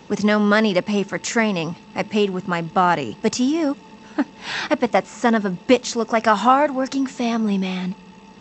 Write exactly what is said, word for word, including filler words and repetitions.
With no money to pay for training, I paid with my body. But to you, I bet that son of a bitch looked like a hard-working family man.